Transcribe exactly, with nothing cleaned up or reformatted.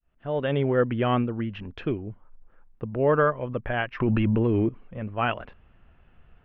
held anywhere beyond the region two, the border of the patch will be blue and violet.